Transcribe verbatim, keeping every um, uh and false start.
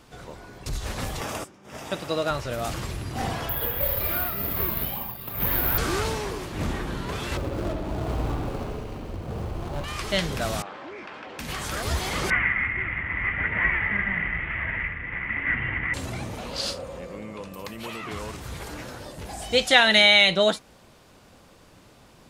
ちょっと届かんそれは。持ってんだわ。出ちゃうねー。どうし